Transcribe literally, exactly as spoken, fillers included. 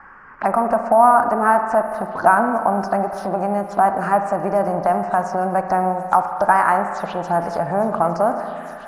Dann kommt davor dem Halbzeitpfiff ran und dann gibt es zu Beginn der zweiten Halbzeit wieder den Dämpfer, als Nürnberg dann auf drei eins zwischenzeitlich erhöhen konnte.